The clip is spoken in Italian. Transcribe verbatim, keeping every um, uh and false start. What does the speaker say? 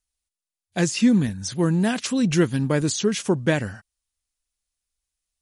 As humans, we're naturally driven by the search for better.